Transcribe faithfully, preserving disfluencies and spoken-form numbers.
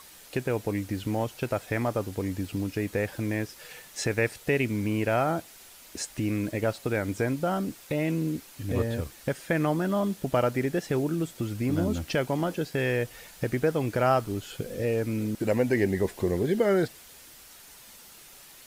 και ο πολιτισμός και τα θέματα του πολιτισμού και οι τέχνες σε δεύτερη μοίρα στην εκάστοτε ατζέντα είναι ε, φαινόμενο που παρατηρείται σε όλους τους δήμους, ναι, ναι. και ακόμα και σε επίπεδο κράτους. Ε, να μην το γενικόφκω όμως, είπαμε